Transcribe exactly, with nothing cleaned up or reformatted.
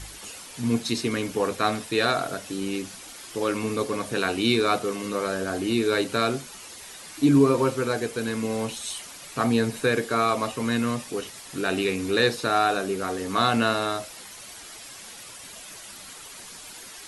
muchísima importancia. Aquí todo el mundo conoce la liga, todo el mundo habla de la liga y tal. Y luego es verdad que tenemos también cerca, más o menos, pues la liga inglesa, la liga alemana.